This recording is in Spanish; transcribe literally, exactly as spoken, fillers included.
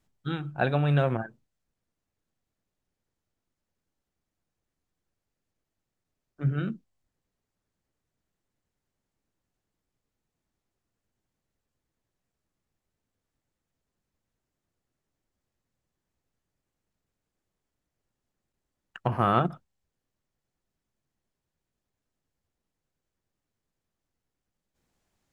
Mm, algo muy normal. Ujú. Ajá.